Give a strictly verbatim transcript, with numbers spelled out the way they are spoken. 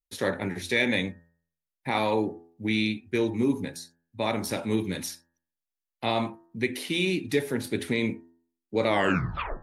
start understanding how we build movements, bottoms-up movements. Um, the key difference between what our